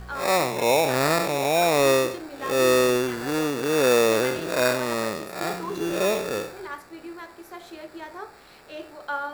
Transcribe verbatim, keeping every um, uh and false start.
last video में आपके साथ शेयर किया था एक